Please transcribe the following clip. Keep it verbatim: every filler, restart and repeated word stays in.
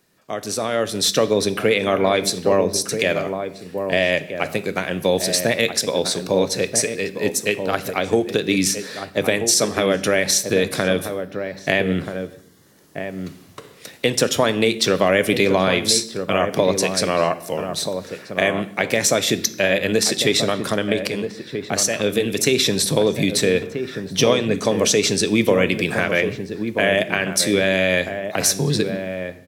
Our desires and struggles in creating our lives and worlds together. Uh, I think that that involves aesthetics, but also politics. It, it, it, it, I, th I hope that these events somehow address the kind of um, intertwined nature of our everyday lives and our politics and our art forms. Um, I guess I should, uh, in this situation, I'm kind of making a set of invitations to all of you to join the conversations that we've already been having, uh, and to, uh, I suppose, it,